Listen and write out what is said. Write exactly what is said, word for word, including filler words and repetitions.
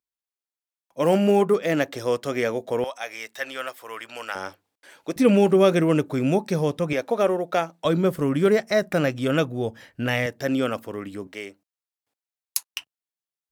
Oro mũndũ ena kĩhoto gĩa gũkorwo agĩtanio na bũrũri mũna. Gũtirĩ mũndũ wagĩrĩirwo nĩ kũimwo kĩhoto gĩa kũgarũrũka oime bũrũri ũrĩa etanagio naguo na etanio na bũrũri ũngĩ.